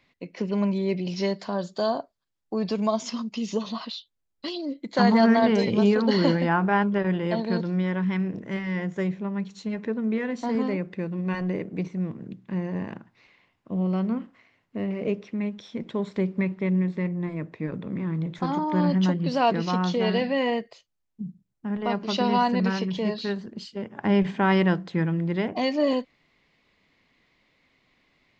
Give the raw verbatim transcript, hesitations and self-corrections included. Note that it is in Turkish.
E, Kızımın yiyebileceği tarzda uydurmasyon pizzalar. Ama İtalyanlar öyle iyi duymasın. oluyor ya. Ben de öyle Evet. yapıyordum bir ara. Hem e, zayıflamak için yapıyordum. Bir ara şey de Aha. yapıyordum. Ben de bizim e, oğlanı e, ekmek, tost ekmeklerin üzerine yapıyordum. Yani çocukları Aa, hemen çok güzel bir istiyor fikir. bazen. Evet. Öyle Bak bu şahane yapabilirsin. bir Ben fikir. fritöz şey airfryer atıyorum direkt. Evet.